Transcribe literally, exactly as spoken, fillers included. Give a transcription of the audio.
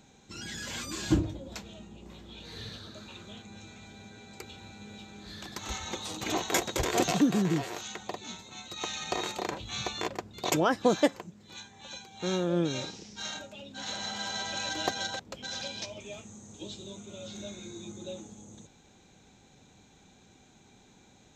What? mm.